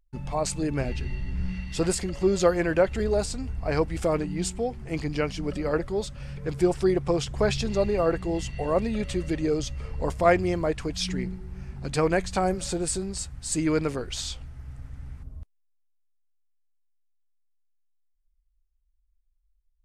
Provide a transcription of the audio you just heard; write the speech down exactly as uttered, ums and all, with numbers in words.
could possibly imagine. So this concludes our introductory lesson. I hope you found it useful in conjunction with the articles, and feel free to post questions on the articles or on the YouTube videos, or find me in my Twitch stream. Until next time, citizens, see you in the verse.